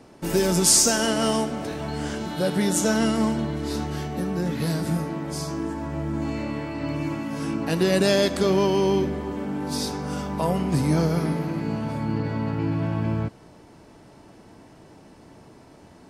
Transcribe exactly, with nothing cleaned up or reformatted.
There's a sound that resounds in the heavens, and it echoes on the earth.